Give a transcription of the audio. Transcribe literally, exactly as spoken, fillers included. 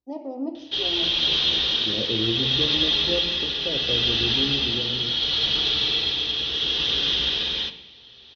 Ne bölmek istiyorum. Ya öyle bir görmek yok. Çok daha fazla dediğim gibi yani.